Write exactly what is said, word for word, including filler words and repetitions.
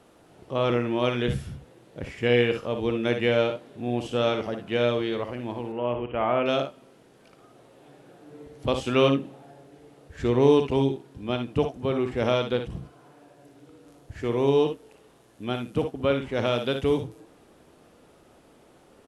قال المؤلف الشيخ أبو النجا موسى الحجاوي رحمه الله تعالى: فصل: شروط من تقبل شهادته. شروط من تقبل شهادته